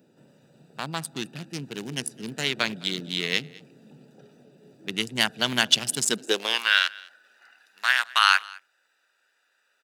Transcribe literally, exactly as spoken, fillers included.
Am ascultat împreună Sfânta Evanghelie. Vedeți, ne aflăm în această săptămână, mai apar